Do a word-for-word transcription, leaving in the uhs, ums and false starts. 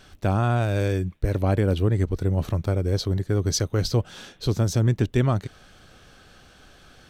da, eh, per varie ragioni che potremo affrontare adesso, quindi credo che sia questo sostanzialmente il tema. Anche